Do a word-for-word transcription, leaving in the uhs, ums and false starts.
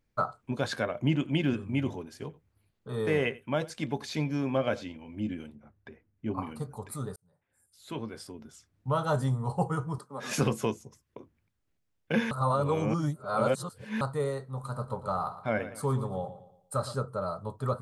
あ、昔から見る、見る、見るうん。方ですよ。ええ、で、毎月ボクシングマガジンを見るようになって、読むあ、結構ようになって。通ですね。そうです、そうです。マガジンを読むとなると。そうそうそう。あのうん、部位、あ、そうですね。家庭の方とか、はい。そういうのも雑誌だったら載ってるわけ